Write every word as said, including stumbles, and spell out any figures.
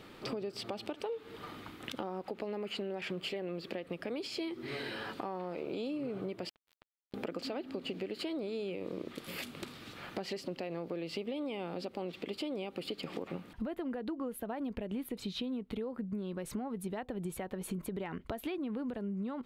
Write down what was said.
Ходят с паспортом, к уполномоченным нашим членам избирательной комиссии и непосредственно проголосовать, получить бюллетень и посредством тайного волеизъявления заполнить бюллетень и опустить их в урну. В этом году голосование продлится в течение трех дней – восьмого, девятого, десятого сентября. Последний выбран днем